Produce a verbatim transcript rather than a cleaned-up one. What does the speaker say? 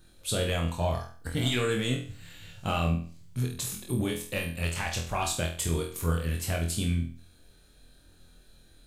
upside down car. You know what I mean? Um, with and, and attach a prospect to it for and to have a team